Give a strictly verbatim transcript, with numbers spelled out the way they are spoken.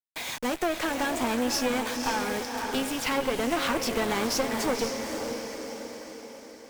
来对抗刚才那些呃 Easy Tiger 的那好几个男生，可是我觉得。